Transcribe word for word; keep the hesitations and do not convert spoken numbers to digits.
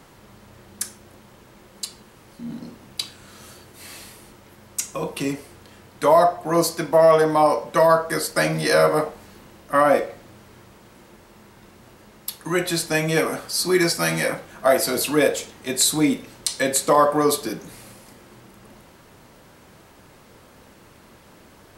Okay, dark roasted barley malt, darkest thing you ever. All right, richest thing ever, sweetest thing ever. All right, so it's rich, it's sweet, it's dark roasted.